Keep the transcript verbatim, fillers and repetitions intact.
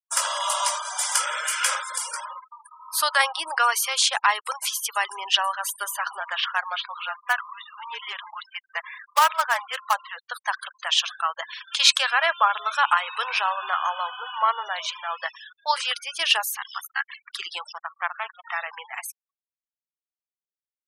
Содан кейін голосящий айбын фестивальмен жалғасты. Сахнада шығармашылық жастар өз өнерлерін көрсетті. Барлық әндер патриоттық тақырыпта шырқалды. Кешке қарай барлығы айбын жалыны алаудың маңына жиналды. Ол жерде де жас сарбаздар келген қонақтарға гитара мен әскер